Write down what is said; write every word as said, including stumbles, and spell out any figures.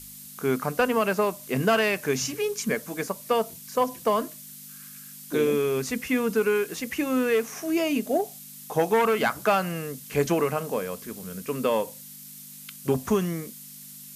그 간단히 말해서 옛날에 그 십이 인치 맥북에 썼던, 썼던 그 네. 씨피유들을 씨피유의 후예이고 그거를 약간 개조를 한 거예요. 어떻게 보면은 좀 더 높은